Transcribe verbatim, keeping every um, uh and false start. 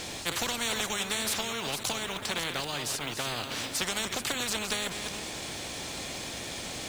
포럼이 열리고 있는 서울 워커힐 호텔에 나와 있습니다. 지금은 포퓰리즘 대